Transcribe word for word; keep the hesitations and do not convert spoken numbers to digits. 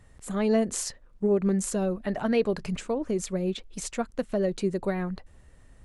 Silenced, Rodman so, and unable to control his rage, he struck the fellow to the ground.